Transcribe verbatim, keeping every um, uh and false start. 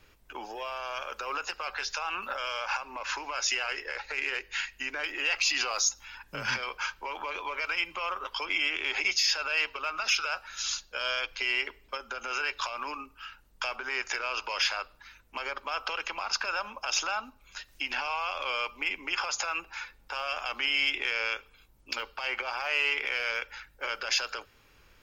و دولت پاکستان هم مفهوم است این یک چیز است وگرنه این بار هیچ صدای بلند نشده که در نظر قانون قابل اعتراض باشد. مگر ما طور که عرض کردم اصلا اینها میخواستند تا امی پایگاه های دهشت